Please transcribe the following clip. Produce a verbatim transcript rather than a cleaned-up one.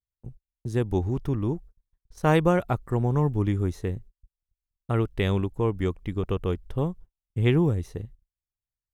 যে বহুতো লোক চাইবাৰ আক্ৰমণৰ বলি হৈছে আৰু তেওঁলোকৰ ব্যক্তিগত তথ্য হেৰুৱাইছে।